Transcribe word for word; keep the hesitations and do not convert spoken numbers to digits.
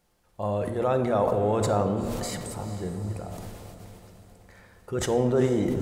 어, 열왕기하 오 장 십삼 절입니다. 그 종들이